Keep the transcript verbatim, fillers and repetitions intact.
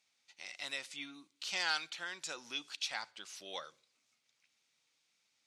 And if you can, turn to Luke chapter four.